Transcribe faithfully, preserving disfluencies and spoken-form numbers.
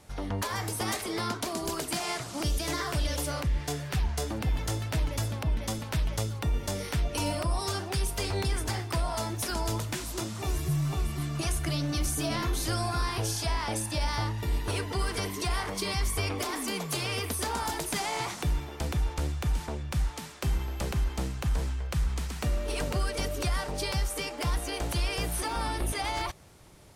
Обязательно будет выйти на улицу и улыбнись ты незнакомцу. Искренне всем желаю счастья, и будет ярче всегда светить солнце. И будет ярче всегда светить солнце.